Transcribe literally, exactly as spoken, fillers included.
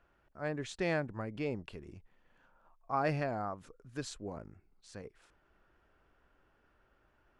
I understand my game, kitty. I have this one safe.